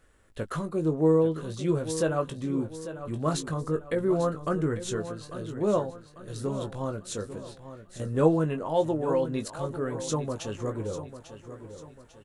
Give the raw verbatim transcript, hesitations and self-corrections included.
To conquer the world as you have set out to do, you must conquer everyone under its surface as well as those upon its surface, and no one in all the world needs conquering so much as Ruggedo.